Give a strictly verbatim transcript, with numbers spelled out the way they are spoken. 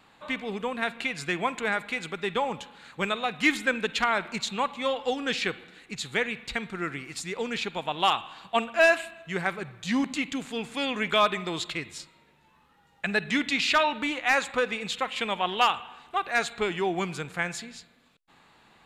People who don't have kids, they want to have kids, but they don't. When Allah gives them the child, it's not your ownership. It's very temporary. It's the ownership of Allah. On earth, you have a duty to fulfill regarding those kids. And the duty shall be as per the instruction of Allah, not as per your whims and fancies.